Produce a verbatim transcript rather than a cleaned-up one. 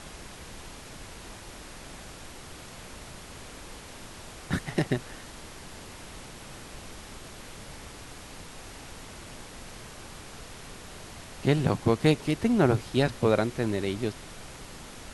Qué loco, ¿qué, qué tecnologías podrán tener ellos?